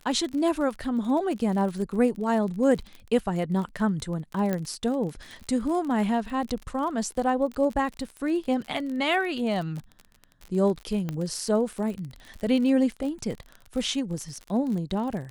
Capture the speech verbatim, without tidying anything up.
I should never have come home again out of the great wild wood if I had not come to an iron stove, to whom I have had to promise that I will go back to free him and marry him." The old king was so frightened that he nearly fainted, for she was his only daughter.